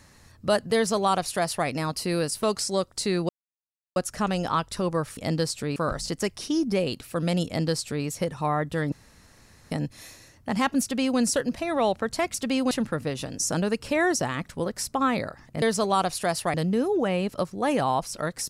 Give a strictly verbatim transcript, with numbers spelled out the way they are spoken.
But there's a lot of stress right now, too, as folks look to what's coming October industry first. It's a key date for many industries hit hard during, and that happens to be when certain payroll protects to be when provisions under the CARES Act will expire. And there's a lot of stress right now. A new wave of layoffs are expected.